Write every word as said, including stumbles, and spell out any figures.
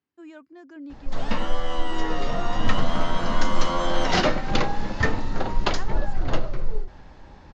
New York नोगोरनि